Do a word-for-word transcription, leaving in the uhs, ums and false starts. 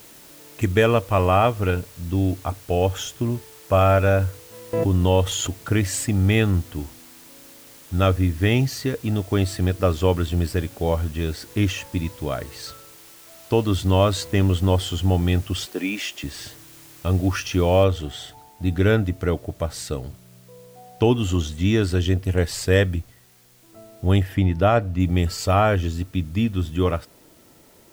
Que bela palavra do apóstolo para o nosso crescimento na vivência e no conhecimento das obras de misericórdias espirituais. Todos nós temos nossos momentos tristes, angustiosos, de grande preocupação. Todos os dias a gente recebe uma infinidade de mensagens e pedidos de oração